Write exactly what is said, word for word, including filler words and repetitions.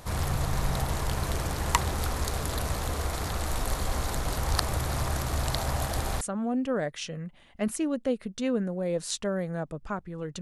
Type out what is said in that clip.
Some One Direction and see what they could do in the way of stirring up a popular